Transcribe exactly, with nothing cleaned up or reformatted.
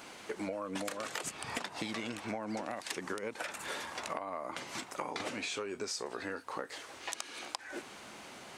get more and more heating, more and more off the grid. Uh, oh, let me show you this over here quick.